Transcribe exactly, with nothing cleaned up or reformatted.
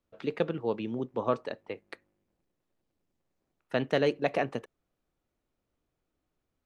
ابليكابل هو بيموت بهارت اتاك. فانت لك ان